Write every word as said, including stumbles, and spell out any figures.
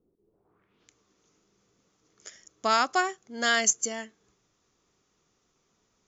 папа настя